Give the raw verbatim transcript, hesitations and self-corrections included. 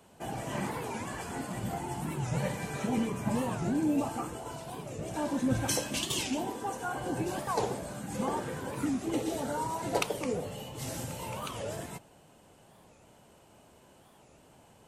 スタートしました。もうスタートを切りました。さあ、先頭には大学と